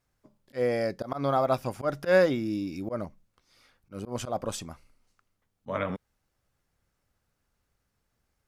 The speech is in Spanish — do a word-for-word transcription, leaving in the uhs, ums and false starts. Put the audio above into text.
Eh, te mando un abrazo fuerte y, y bueno, nos vemos a la próxima. Bueno.